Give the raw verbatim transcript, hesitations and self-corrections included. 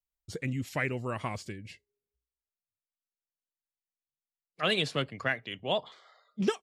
and you fight over a hostage. I think you're smoking crack, dude. What? No,